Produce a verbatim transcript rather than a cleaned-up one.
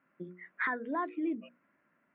has largely